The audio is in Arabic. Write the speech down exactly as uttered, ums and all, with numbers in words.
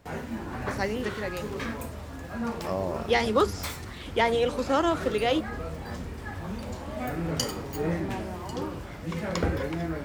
بس عايزين نذاكرها جامد. اه يعني بص، يعني الخساره في اللي جاي